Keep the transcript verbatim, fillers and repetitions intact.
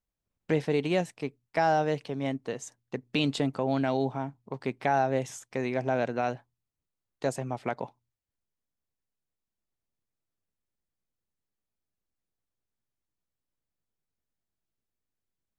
¿Preferirías que cada vez que mientes te pinchen con una aguja o que cada vez que digas la verdad te haces más flaco?